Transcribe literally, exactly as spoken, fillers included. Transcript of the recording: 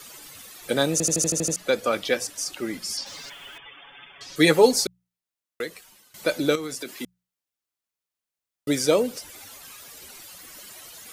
an enzyme that digests grease. We have also a trick that lowers the pH. The result